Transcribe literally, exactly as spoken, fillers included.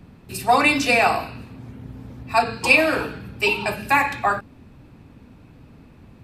He's thrown in jail. How dare they affect our